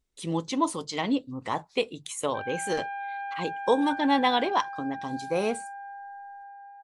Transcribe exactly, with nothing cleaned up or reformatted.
気持ちもそちらに向かっていきそうです。はい。大まかな流れはこんな感じです。